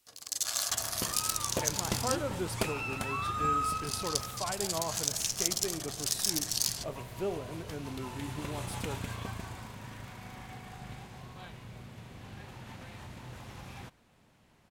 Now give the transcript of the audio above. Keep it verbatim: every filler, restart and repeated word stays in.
And part of this pilgrimage is, is sort of fighting off and escaping the pursuit of a villain in the movie who wants to...